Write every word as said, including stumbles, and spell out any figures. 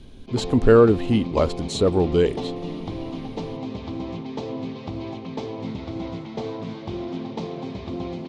This comparative heat lasted several days.